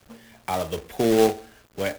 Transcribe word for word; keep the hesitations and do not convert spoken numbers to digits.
out of the pool where